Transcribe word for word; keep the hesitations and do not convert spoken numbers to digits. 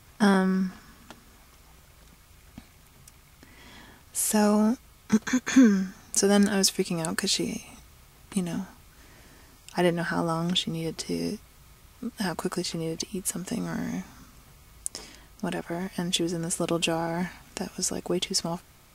Um, so, so then I was freaking out because she, you know, I didn't know how long she needed to, how quickly she needed to eat something or whatever, and she was in this little jar that was like way too small